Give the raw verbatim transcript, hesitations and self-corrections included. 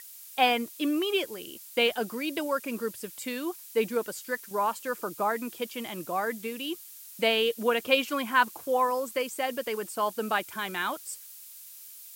And immediately, they agreed to work in groups of two. They drew up a strict roster for garden, kitchen, and guard duty. They would occasionally have quarrels, they said, but they would solve them by timeouts.